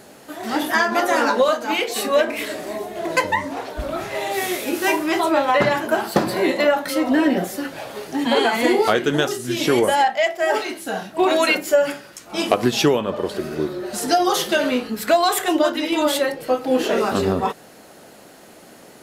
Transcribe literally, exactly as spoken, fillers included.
Вот видишь, вот. А это мясо для чего? Да, это курица. Курица. А для чего она просто будет? С галошками. С галошками будем кушать. Покушать. Ага.